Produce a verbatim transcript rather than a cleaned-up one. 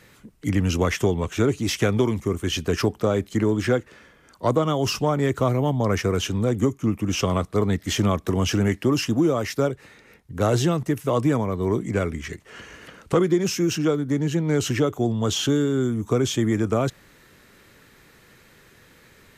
İlimiz başta olmak üzere ki İskenderun Körfezi de çok daha etkili olacak. Adana, Osmaniye, Kahramanmaraş arasında gök gürültülü sağanakların etkisini arttırmasını bekliyoruz ki bu yağışlar Gaziantep ve Adıyaman'a doğru ilerleyecek. Tabii deniz suyu sıcak, denizin sıcak olması yukarı seviyede daha